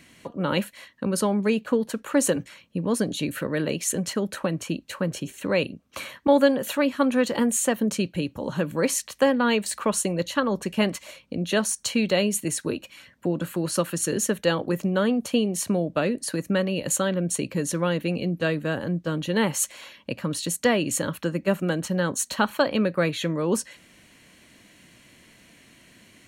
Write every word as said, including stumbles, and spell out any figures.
knife and was on recall to prison. He wasn't due for release until twenty twenty-three. More than three hundred seventy people have risked their lives crossing the Channel to Kent in just two days this week. Border Force officers have dealt with nineteen small boats, with many asylum seekers arriving in Dover and Dungeness. It comes just days after the government announced tougher immigration rules